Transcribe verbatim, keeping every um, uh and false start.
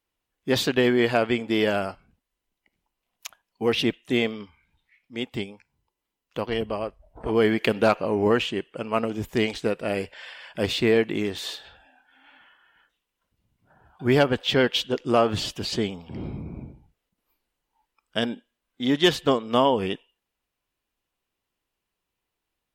Yesterday we were having the uh, worship team meeting, talking about the way we conduct our worship. And one of the things that I, I shared is we have a church that loves to sing. And you just don't know it